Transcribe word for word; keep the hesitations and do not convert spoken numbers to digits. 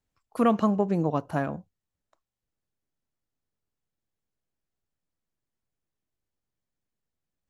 그런 방법인 것 같아요.